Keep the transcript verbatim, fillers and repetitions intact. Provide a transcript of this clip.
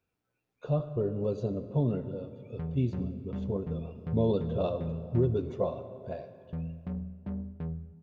Cockburn was an opponent of appeasement before the Molotov–Ribbentrop Pact.